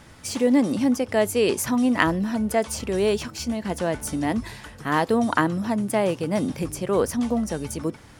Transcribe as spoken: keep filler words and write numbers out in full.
치료는 현재까지 성인 암 환자 치료에 혁신을 가져왔지만 아동 암 환자에게는 대체로 성공적이지 못